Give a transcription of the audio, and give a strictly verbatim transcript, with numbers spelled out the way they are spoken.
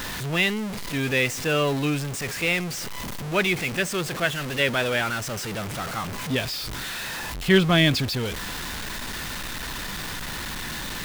win? Do they still lose in six games? What do you think? This was the question of the day, by the way, on S L C Dunks dot com. Yes. Here's my answer to it.